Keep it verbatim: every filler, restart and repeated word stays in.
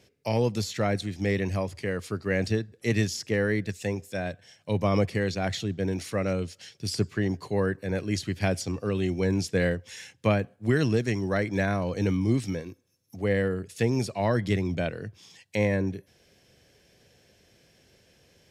all of the strides we've made in healthcare for granted. It is scary to think that Obamacare has actually been in front of the Supreme Court, and at least we've had some early wins there. But we're living right now in a movement where things are getting better. And